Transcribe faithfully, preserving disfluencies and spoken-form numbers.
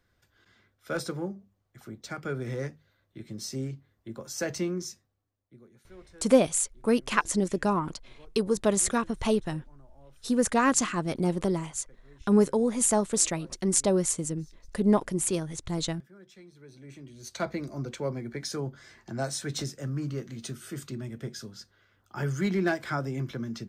First of all, if we tap over here, you can see you've got settings, you've got your filter. To this great captain of the guard, it was but a scrap of paper. He was glad to have it nevertheless, and with all his self-restraint and stoicism, could not conceal his pleasure. If you want to change the resolution, you're just tapping on the twelve megapixel, and that switches immediately to fifty megapixels. I really like how they implemented